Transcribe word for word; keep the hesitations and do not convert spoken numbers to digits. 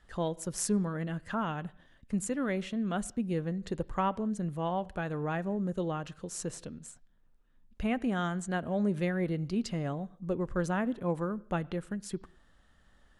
cults of Sumer and Akkad, consideration must be given to the problems involved by the rival mythological systems. Pantheons not only varied in detail, but were presided over by different super